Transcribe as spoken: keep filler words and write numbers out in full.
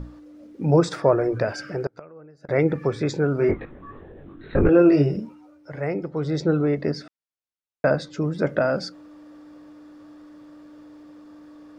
most following tasks. And the third one is ranked positional weight. Similarly, ranked positional weight is task. Choose the task